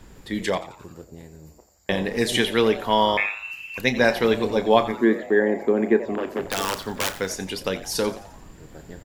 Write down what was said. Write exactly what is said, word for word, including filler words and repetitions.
to jog. And it's just really calm. I think that's really cool, like walking through the experience, going to get some like McDonald's for breakfast and just like soak